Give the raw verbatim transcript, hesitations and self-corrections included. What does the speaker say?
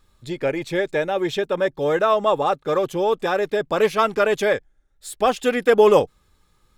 જે કરી છે તેના વિશે તમે કોયડાઓમાં વાત કરો છો ત્યારે તે પરેશાન કરે છે. સ્પષ્ટ રીતે બોલો.